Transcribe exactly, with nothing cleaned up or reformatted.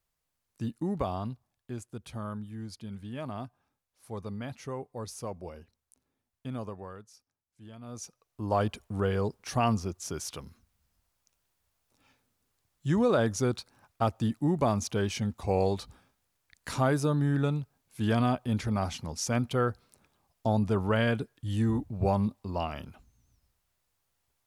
The U-Bahn is the term used in Vienna for the metro or subway. In other words, Vienna's light rail transit system. You will exit at the U-Bahn station called Kaisermühlen Vienna International Center on the red U one line.